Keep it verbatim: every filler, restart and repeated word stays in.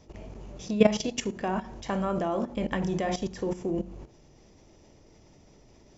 Hiyashi Chuka, Chana Dal and Agedashi Dofu.